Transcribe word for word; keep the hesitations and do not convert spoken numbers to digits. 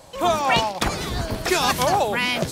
Oh. God. Oh.